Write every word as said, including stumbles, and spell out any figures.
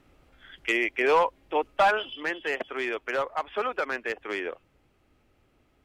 que quedó totalmente destruido, pero absolutamente destruido.